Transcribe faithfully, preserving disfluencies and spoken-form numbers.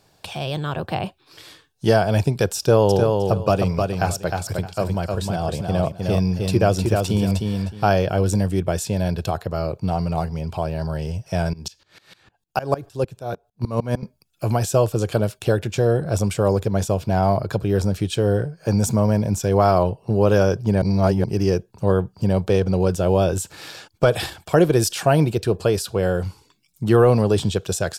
okay and not okay. Yeah, and I think that's still, still a budding, a budding aspect, aspect, aspect of my personality. Of my personality. You know, you know in, in twenty fifteen, I, I was interviewed by C N N to talk about non-monogamy and polyamory, and I like to look at that moment of myself as a kind of caricature, as I'm sure I'll look at myself now a couple of years in the future in this moment and say, wow, what a, you know, not you idiot or, you know, babe in the woods I was. But part of it is trying to get to a place where your own relationship to sex